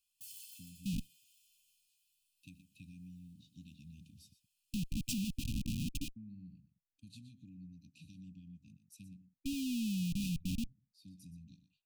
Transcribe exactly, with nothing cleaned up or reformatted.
手手紙入れじゃないけどさ、うん、ポチ袋のなんか手紙版みたいな、それつながる。